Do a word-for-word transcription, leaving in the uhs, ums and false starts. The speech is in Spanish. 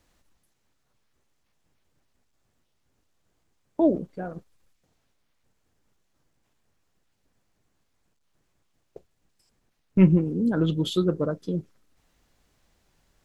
Uh, claro. Ujú, a los gustos de por aquí.